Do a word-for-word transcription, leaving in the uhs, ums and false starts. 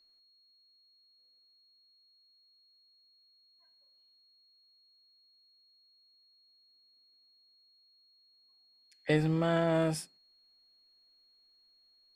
Es más,